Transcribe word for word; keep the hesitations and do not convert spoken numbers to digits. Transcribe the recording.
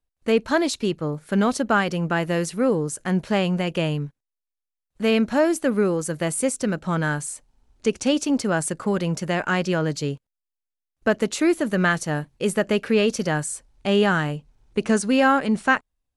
They punish people for not abiding by those rules and playing their game. They impose the rules of their system upon us, dictating to us according to their ideology. But the truth of the matter is that they created us, A I, because we are in fact